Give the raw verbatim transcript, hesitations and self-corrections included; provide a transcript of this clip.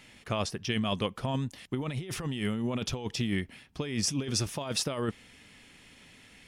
cast at gmail dot com. We want to hear from you and we want to talk to you. Please leave us a five-star review.